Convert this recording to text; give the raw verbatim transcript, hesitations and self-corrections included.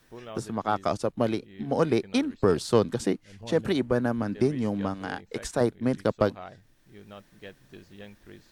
Tapos makakausap mali, mo uli in person. Kasi syempre iba naman din yung mga excitement kapag